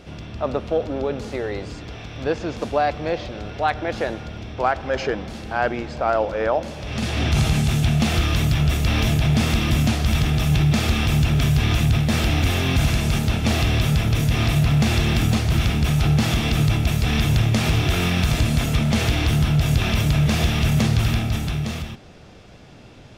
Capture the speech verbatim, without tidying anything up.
of the Fulton Woods series. This is the Black Mission. Black Mission. Black Mission Abbey Style Ale.